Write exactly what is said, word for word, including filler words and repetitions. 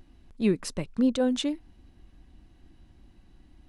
You expect me, don't you?